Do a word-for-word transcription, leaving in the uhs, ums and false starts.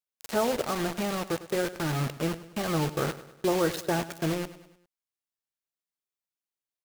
held on the Hanover Fairground in Hanover, Lower Saxony.